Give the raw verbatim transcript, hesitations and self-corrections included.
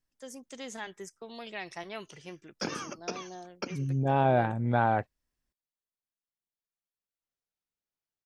Tan interesantes como el Gran Cañón, por ejemplo, que es una vaina espectacular. Nada, nada.